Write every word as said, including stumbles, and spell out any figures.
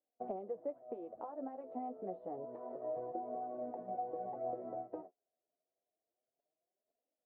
and a six-speed automatic transmission.